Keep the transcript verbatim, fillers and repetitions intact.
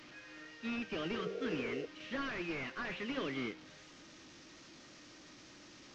一九六四年十二月二十六日。